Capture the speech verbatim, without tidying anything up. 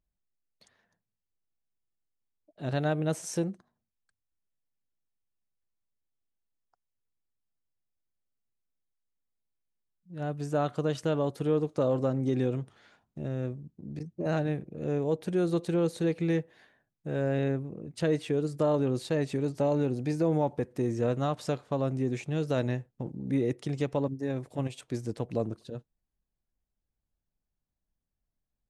Erhan abi nasılsın? Ya biz de arkadaşlarla oturuyorduk da oradan geliyorum. Ee, biz de hani e, oturuyoruz oturuyoruz sürekli e, çay içiyoruz dağılıyoruz çay içiyoruz dağılıyoruz. Biz de o muhabbetteyiz ya ne yapsak falan diye düşünüyoruz da hani bir etkinlik yapalım diye konuştuk biz de toplandıkça.